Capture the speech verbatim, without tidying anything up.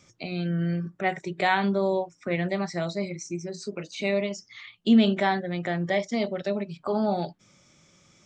en practicando, fueron demasiados ejercicios súper chéveres y me encanta, me encanta este deporte porque es como